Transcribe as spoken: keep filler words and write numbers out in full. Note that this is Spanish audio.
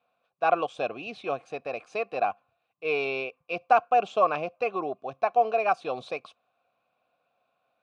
dar los servicios, etcétera, etcétera. Eh, estas personas, este grupo, esta congregación se